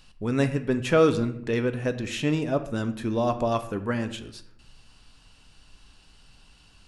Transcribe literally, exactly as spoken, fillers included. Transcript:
When they had been chosen, David had to shinny up them to lop off their branches.